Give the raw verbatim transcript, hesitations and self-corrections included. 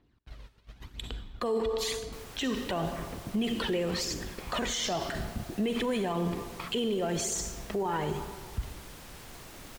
Goat, judo, nucleus, cyrsiog, midwyol, einioes, bwâu.